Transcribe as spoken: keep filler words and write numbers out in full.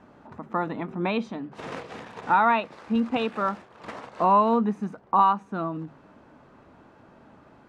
for further information. All right, pink paper. Oh, this is awesome.